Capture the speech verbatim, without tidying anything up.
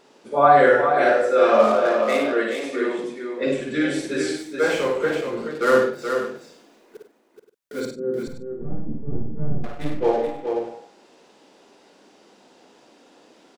fire at uh, Cambridge to introduce this special Christian service. service. Service, service, service. People, people.